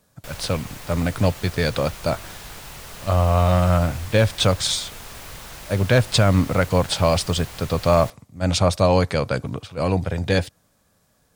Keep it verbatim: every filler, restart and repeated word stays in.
että se on tämmönen knoppitieto, että uh, Def Jux, ei kun Def Jam Records haastoi sitten, tota, mennä haastaa oikeuteen, kun se oli alun perin Def